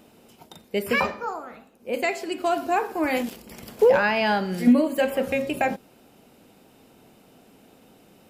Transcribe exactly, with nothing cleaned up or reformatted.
This is popcorn. It's actually called popcorn. I um removed up to fifty-five.